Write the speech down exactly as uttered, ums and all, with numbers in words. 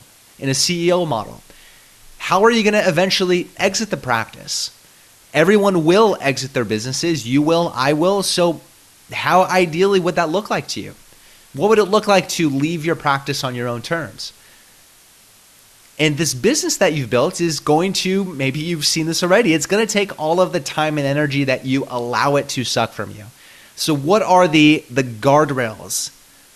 in a C E O model. How are you going to eventually exit the practice? Everyone will exit their businesses. You will, I will. So how ideally would that look like to you? What would it look like to leave your practice on your own terms? And this business that you've built is going to, maybe you've seen this already, it's going to take all of the time and energy that you allow it to suck from you. So what are the, the guardrails